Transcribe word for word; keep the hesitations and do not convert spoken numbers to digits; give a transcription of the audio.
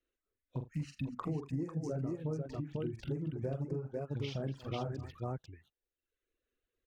Ob ich den Code je in seiner Volltiefe durchdringen werde, erscheint fraglich.